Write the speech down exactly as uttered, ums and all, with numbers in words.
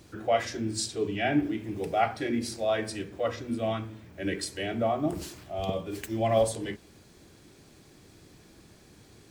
Questions till the end. We can go back to any slides you have questions on and expand on them. Uh, but we want to also make